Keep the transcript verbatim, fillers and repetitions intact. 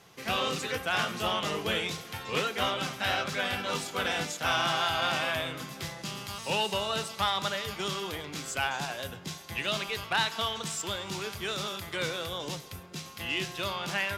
'Cause the good time's on our way. We're gonna have a grand old square dance time. Oh boys, promenade, go inside. You're gonna get back home and swing with your girl. You join hands.